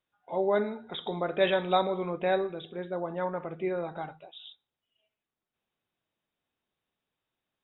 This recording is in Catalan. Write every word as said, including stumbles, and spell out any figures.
Owen es converteix en l'amo d'un hotel després de guanyar una partida de cartes.